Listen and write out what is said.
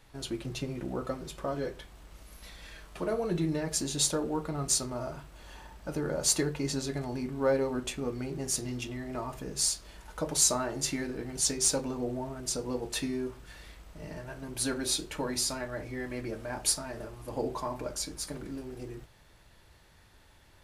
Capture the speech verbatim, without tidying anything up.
as we continue to work on this project. What I want to do next is just start working on some uh, other uh, staircases that are going to lead right over to a maintenance and engineering office. A couple signs here that are going to say sub-level one, sub-level two, and an observatory sign right here, maybe a map sign of the whole complex. It's going to be illuminated.